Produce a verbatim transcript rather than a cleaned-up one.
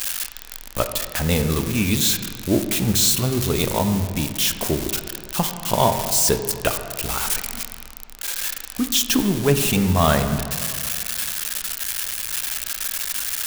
But Annie and Louise, walking slowly on the beach, called, "Ha ha," said the duck, laughing, which to a waking mind